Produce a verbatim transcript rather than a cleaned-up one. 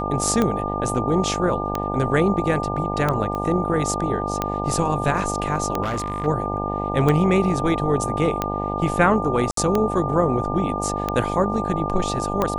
And soon, as the wind shrilled and the rain began to beat down like thin gray spears, he saw a vast castle rise before him. And when he made his way towards the gate, he found the way so overgrown with weeds that hardly could he push his horse